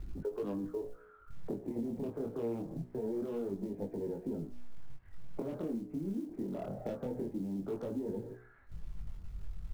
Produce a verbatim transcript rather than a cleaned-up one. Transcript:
económico, que tiene un proceso severo de desaceleración. Era previsible que la tasa de crecimiento cayera,